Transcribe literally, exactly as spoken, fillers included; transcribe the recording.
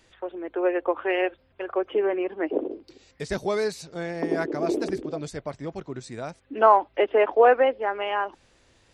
Pues me tuve que coger el coche y venirme. ¿Ese jueves eh, acabaste disputando ese partido por curiosidad? No, ese jueves llamé al